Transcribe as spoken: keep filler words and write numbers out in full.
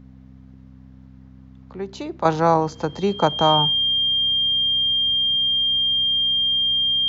включи пожалуйста три кота